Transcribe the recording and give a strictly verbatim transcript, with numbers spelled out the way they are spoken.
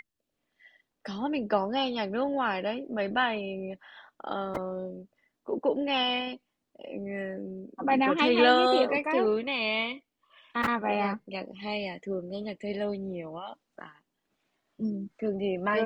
Có, mình có nghe nhạc nước ngoài đấy, mấy bài ờ, cũng cũng nghe ờ, Bài nào của hay hay giới Taylor thiệu cái các cái. thứ nè. À vậy Nhạc à. nhạc hay à, thường nghe nhạc Taylor nhiều á. Và Ừ. thường thì mai